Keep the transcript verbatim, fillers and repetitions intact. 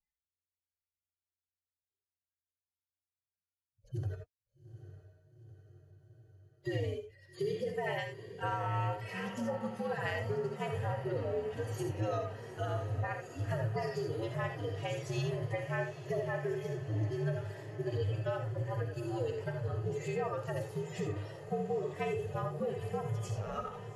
对，所以现在啊、呃，他做不出来，就是拍他就就是一个呃他遗憾的，但是因为他很开心，因为他在他这件事情呢，这个领导跟他的地位，他可能不需要再出去公布开演唱会赚钱了。